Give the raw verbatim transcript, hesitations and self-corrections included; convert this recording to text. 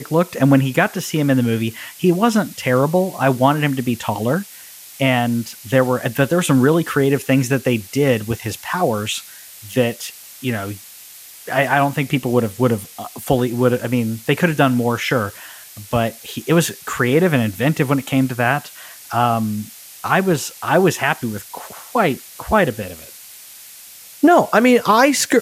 looked. And when he got to see him in the movie, he wasn't terrible. I wanted him to be taller. And there were that there were some really creative things that they did with his powers that, you know, I, I don't think people would have would have fully would have, I mean, they could have done more, sure, but he, it was creative and inventive when it came to that. Um, I was I was happy with quite quite a bit of it. No, I mean, I